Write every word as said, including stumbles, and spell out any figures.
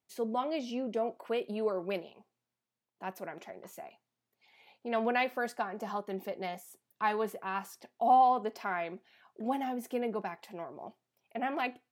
So long as you don't quit, you are winning. That's what I'm trying to say. You know, when I first got into health and fitness, I was asked all the time when I was going to go back to normal. And I'm like,